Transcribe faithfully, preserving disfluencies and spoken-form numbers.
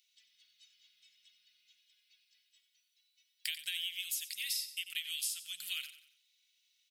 Когда явился князь и привел с собой гвардию,